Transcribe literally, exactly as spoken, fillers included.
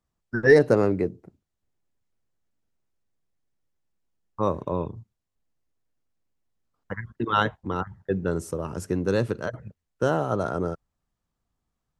هي تمام جدا. اه اه. حاجات دي معاك معاك جدا الصراحة، اسكندرية في الأكل بتاع، لا أنا.